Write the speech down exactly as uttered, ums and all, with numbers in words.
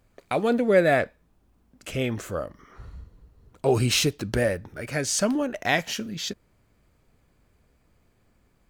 I wonder where that came from. Oh, he shit the bed. Like, has someone actually shit?